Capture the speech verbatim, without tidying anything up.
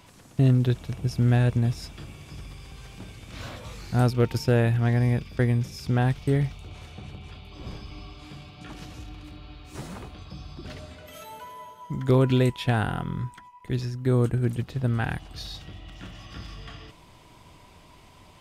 into this madness. I was about to say, am I gonna get friggin' smacked here? Godly charm. Increases godhood to the max.